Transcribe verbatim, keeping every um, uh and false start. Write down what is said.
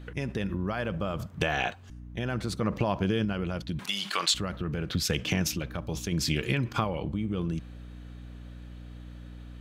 and then right above that. And I'm just going to plop it in. I will have to deconstruct, or better to say cancel a couple things here. In power, we will need